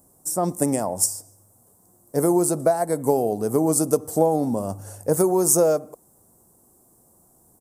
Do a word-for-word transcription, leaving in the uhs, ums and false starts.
something else. If it was a bag of gold, if it was a diploma, if it was a